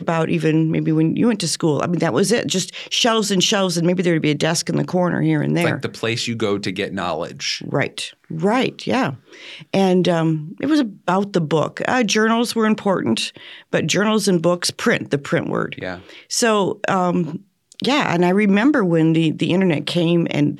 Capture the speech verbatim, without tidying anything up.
about even maybe when you went to school. I mean, that was it. Just shelves and shelves, and maybe there would be a desk in the corner here and there. It's like the place you go to get knowledge. Right. Right. Yeah. And um, it was about the book. Uh, journals were important, but journals and books, print, the print word. Yeah. So, um, yeah. And I remember when the, the internet came and